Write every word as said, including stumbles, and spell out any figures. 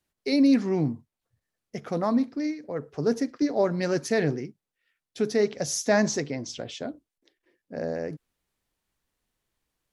any room, economically or politically or militarily, to take a stance against Russia. Uh,